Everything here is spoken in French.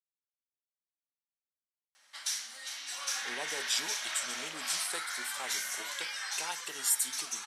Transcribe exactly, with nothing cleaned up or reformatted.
L'adagio est une mélodie faite de phrases courtes, caractéristique des